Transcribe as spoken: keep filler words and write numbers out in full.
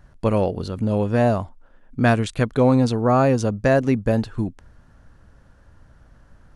But all was of no avail. Matters kept going as awry as a badly bent hoop.